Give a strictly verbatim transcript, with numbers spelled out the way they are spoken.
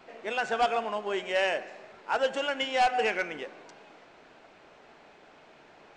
எல்லாம் செவ்வாய்க்கிழமை நோன்பு வைங்க, அதை சொல்ல நீ யாருன்னு கேட்கறீங்க.